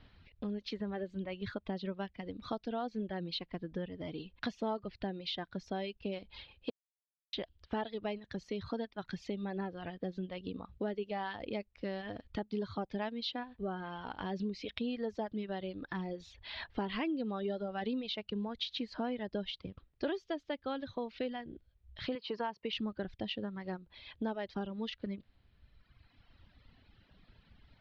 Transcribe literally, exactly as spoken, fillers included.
اون چیز ما در زندگی خود تجربه کردیم. خاطرها زنده میشه که دور داری. قصه ها گفته میشه، قصه‌ای که فرقی بین قصه خودت و قصه من نداره در زندگی ما و دیگه یک تبدیل خاطره میشه و از موسیقی لذت میبریم، از فرهنگ ما یادآوری میشه که ما چی چیزهایی را داشتیم. درست است که حال خب فعلا خیلی چیزا از پیش ما گرفته شده، مگم نباید فراموش کنیم